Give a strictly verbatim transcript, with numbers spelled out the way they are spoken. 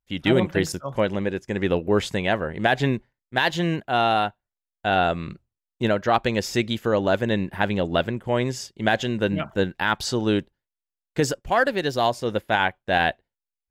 If you do increase the so. coin limit, it's going to be the worst thing ever. Imagine, imagine, uh, um, you know, dropping a Siggy for eleven and having eleven coins. Imagine the yeah. the absolute, because part of it is also the fact that